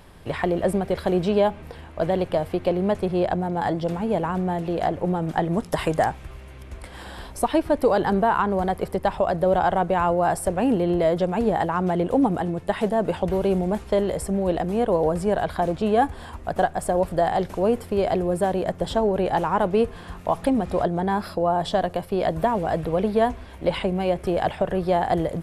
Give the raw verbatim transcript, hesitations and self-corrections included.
لحل الأزمة الخليجية، وذلك في كلمته أمام الجمعية العامة للأمم المتحدة. صحيفة الأنباء عنونت افتتاح الدورة الرابعة والسبعين للجمعية العامة للأمم المتحدة بحضور ممثل سمو الأمير ووزير الخارجية، وترأس وفد الكويت في الوزاري التشاوري العربي وقمة المناخ، وشارك في الدعوة الدولية لحماية الحرية